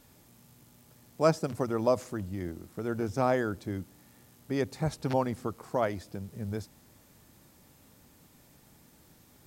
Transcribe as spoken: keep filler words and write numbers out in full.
Bless them for their love for you, for their desire to be a testimony for Christ in, in this